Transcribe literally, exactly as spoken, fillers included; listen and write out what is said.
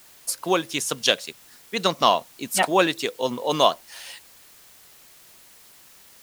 quality is subjective. We don't know it's yep. quality or, or not.